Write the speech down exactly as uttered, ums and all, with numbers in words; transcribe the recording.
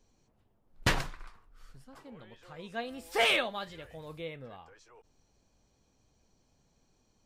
ふざけんのも大概にせえよマジでこのゲームは。